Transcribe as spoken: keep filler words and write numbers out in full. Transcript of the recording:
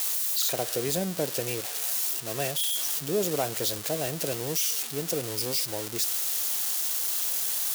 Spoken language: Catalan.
Es caracteritzen per tenir, només, dues branques en cada entrenús i entrenusos molt distints.